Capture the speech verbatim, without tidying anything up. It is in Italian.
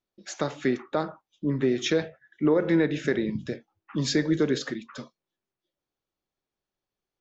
Staffetta, invece, l'ordine è differente, in seguito descritto.